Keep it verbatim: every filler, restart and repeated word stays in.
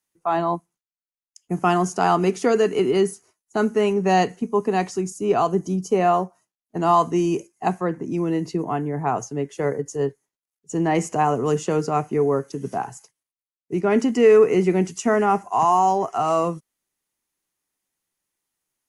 final, your final style. Make sure that it is something that people can actually see all the detail and all the effort that you went into on your house. So make sure it's a it's a nice style that really shows off your work to the best. What you're going to do is you're going to turn off all of